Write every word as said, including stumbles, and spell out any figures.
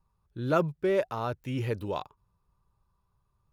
لب پہ آتی ہے دعا